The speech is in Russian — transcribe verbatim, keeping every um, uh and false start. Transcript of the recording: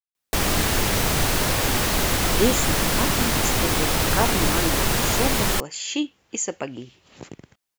Песня о том, что в кармане шуба, плащи и сапоги.